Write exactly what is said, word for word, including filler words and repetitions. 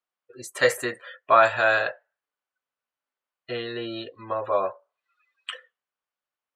is tested by her early mother.